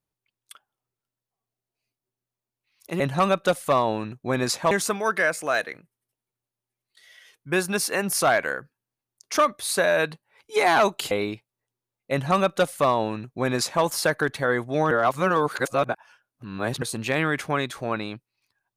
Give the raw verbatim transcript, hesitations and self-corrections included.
and hung up the phone when his help. Here's some more gaslighting. Business Insider. Trump said, yeah, okay, and hung up the phone when his health secretary warned her in January twenty twenty